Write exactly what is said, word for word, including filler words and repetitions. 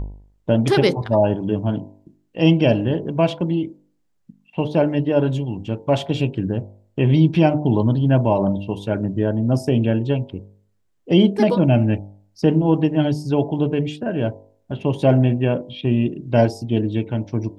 Ben bir tek Tabii. orada ayrılıyorum. Hani engelli başka bir sosyal medya aracı bulacak. Başka şekilde e, V P N kullanır yine bağlanır sosyal medya. Yani nasıl engelleyeceksin ki? Eğitmek Tabii. önemli. Senin o dediğin hani size okulda demişler ya, ha, sosyal medya şeyi dersi gelecek hani çocuk